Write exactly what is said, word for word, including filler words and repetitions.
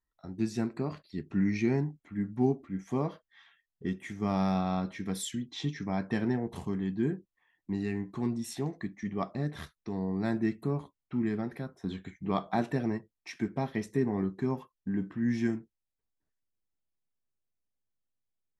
un deuxième corps qui est plus jeune, plus beau, plus fort, et tu vas, tu vas switcher, tu vas alterner entre les deux, mais il y a une condition que tu dois être dans l'un des corps tous les vingt-quatre, c'est-à-dire que tu dois alterner. Tu peux pas rester dans le corps le plus jeune.